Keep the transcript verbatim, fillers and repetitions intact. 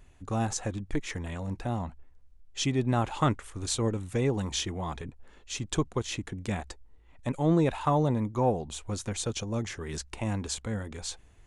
glass-headed picture nail in town. She did not hunt for the sort of veiling she wanted. She took what she could get, and only at Howland and Gould's was there such a luxury as canned asparagus.